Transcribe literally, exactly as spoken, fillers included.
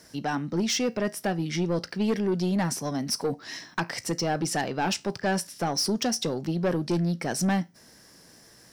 vám bližšie predstaví život queer ľudí na Slovensku. Ak chcete, aby sa aj váš podcast stal súčasťou výberu denníka es em e,